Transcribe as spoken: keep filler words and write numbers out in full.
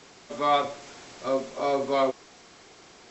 of, uh, of, of uh,